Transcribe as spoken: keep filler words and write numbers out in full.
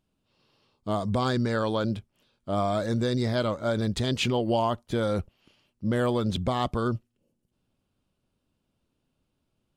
uh, by Maryland. Uh, and then you had a, an intentional walk to Maryland's Bopper.